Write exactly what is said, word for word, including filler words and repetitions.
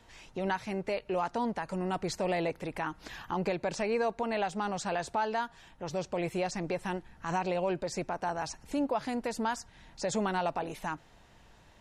y un agente lo atonta con una pistola eléctrica. Aunque el perseguido pone las manos a la espalda, los dos policías empiezan a darle golpes y patadas. Cinco agentes más se suman a la paliza.